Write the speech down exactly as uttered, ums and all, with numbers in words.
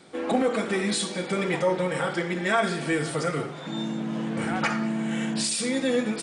Como eu cantei isso tentando imitar o Donny Hathaway milhares de vezes, fazendo...